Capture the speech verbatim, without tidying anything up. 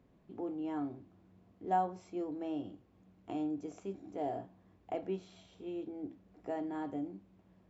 Boon Yang, Lau Siew Mei, and Jacintha Abisheganaden